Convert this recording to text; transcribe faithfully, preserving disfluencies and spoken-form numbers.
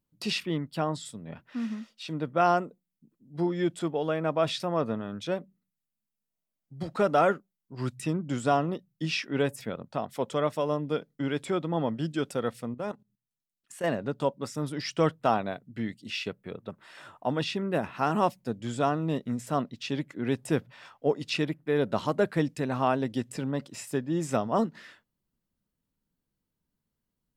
müthiş bir imkan sunuyor. Hı hı. Şimdi ben bu YouTube olayına başlamadan önce bu kadar rutin, düzenli iş üretmiyordum. Tamam, fotoğraf alanında üretiyordum ama video tarafında senede toplasanız üç dört tane büyük iş yapıyordum. Ama şimdi her hafta düzenli insan içerik üretip o içerikleri daha da kaliteli hale getirmek istediği zaman